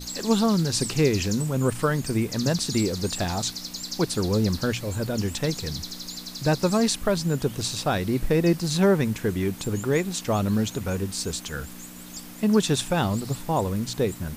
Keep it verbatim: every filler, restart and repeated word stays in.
It was on this occasion, when referring to the immensity of the task which Sir William Herschel had undertaken, that the Vice President of the Society paid a deserving tribute to the great astronomer's devoted sister, in which is found the following statement.